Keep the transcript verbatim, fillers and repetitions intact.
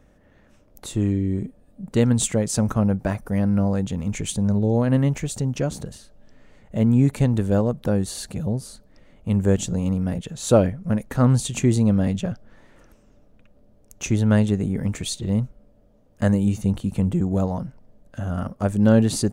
to demonstrate some kind of background knowledge and interest in the law and an interest in justice. And you can develop those skills in virtually any major. So when it comes to choosing a major, choose a major that you're interested in and that you think you can do well on. Uh, I've noticed that